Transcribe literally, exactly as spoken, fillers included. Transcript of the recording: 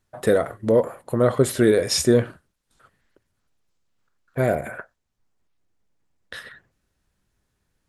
Lettera, boh, come la costruiresti? Eh,